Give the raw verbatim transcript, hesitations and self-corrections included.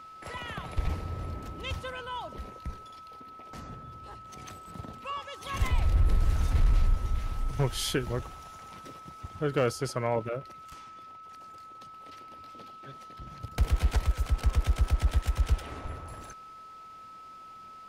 Down! Need to reload! Bomb is ready! Oh shit, look. There's got assist on all of that.